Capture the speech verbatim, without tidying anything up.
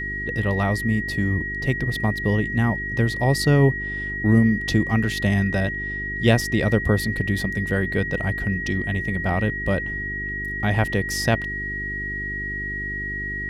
It allows me to take the responsibility. Now, there's also room to understand that, yes, the other person could do something very good that I couldn't do anything about it, but I have to accept